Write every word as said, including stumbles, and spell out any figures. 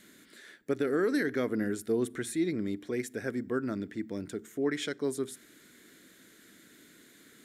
But the earlier governors, those preceding me, placed a heavy burden on the people and took forty shekels of